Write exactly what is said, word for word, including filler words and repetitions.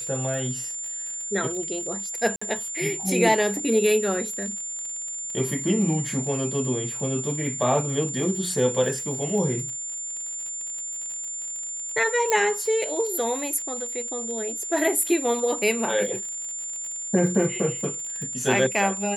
mas Não, eu ninguém gosta. Te fico, garanto que ninguém gosta. eu fico inútil quando eu tô doente. Quando eu tô gripado, meu Deus do céu, parece que eu vou morrer. Na verdade, os homens, quando ficam doentes, parece que vão morrer mais. É. Isso é verdade. Acaba,